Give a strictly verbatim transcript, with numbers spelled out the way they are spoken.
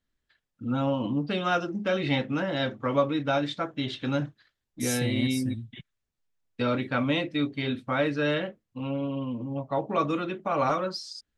Não, não tem nada de inteligente, né? É probabilidade estatística, né? E Sim, aí, sim. teoricamente, o que ele faz é um- uma calculadora de palavras